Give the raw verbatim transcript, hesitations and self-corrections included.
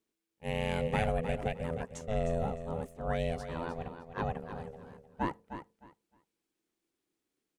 And by the way, my pick number two, or three is how I would have, I would have, but, but,